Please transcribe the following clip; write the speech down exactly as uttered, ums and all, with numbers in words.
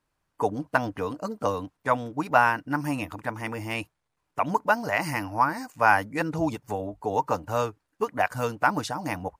cũng tăng trưởng ấn tượng trong quý ba năm hai nghìn không trăm hai mươi hai. Tổng mức bán lẻ hàng hóa và doanh thu dịch vụ của Cần Thơ ước đạt hơn tám mươi sáu nghìn một